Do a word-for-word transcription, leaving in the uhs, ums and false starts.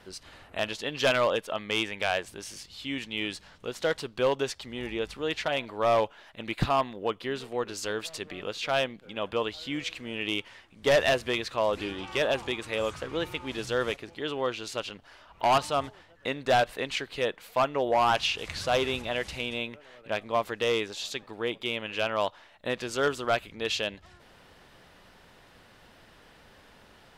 And just in general, it's amazing, guys. This is huge news. Let's start to build this community. Let's really try and grow and become what Gears of War deserves to be. Let's try and, you know, build a huge community, get as big as Call of Duty, get as big as Halo, because I really think we deserve it, because Gears of War is just such an awesome, in-depth, intricate, fun to watch, exciting, entertaining. You know, I can go on for days. It's just a great game in general, and it deserves the recognition.